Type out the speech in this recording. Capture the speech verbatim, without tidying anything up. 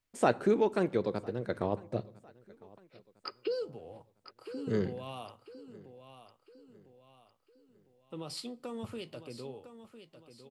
さあ、空母環境とかってなんか変わった？空母空母は、うん、空母は、空母は、まあ、新艦は増えたけど、